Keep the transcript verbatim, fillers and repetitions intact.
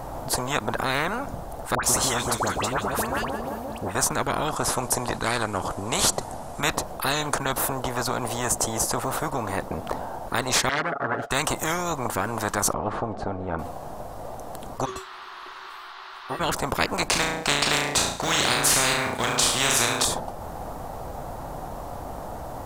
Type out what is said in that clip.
funktioniert mit allem, was sich hier in diesem Container befindet. Wir wissen aber auch, es funktioniert leider noch nicht mit allen Knöpfen, die wir so in V S Ts zur Verfügung hätten. Eigentlich schade, aber ich denke, irgendwann wird das auch funktionieren. Gut. Haben wir auf den Breiten geklickt, G U I anzeigen und wir sind